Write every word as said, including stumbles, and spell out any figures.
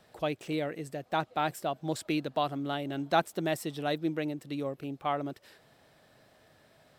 quite clear is that that backstop must be the bottom line, and that's the message that I've been bringing to the European Parliament.